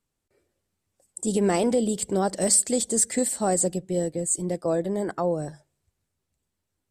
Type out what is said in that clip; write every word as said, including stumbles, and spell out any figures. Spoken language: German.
Die Gemeinde liegt nordöstlich des Kyffhäuser Gebirges in der Goldenen Aue.